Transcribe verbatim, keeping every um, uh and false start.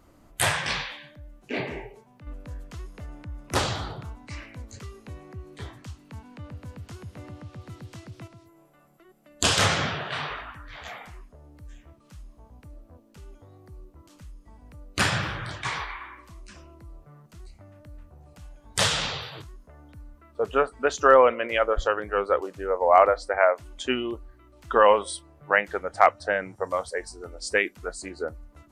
So just this drill and many other serving drills that we do have allowed us to have two girls ranked in the top ten for most aces in the state this season.